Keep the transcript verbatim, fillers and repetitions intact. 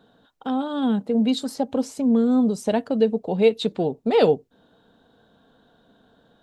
Ah, tem um bicho se aproximando. Será que eu devo correr? Tipo, meu,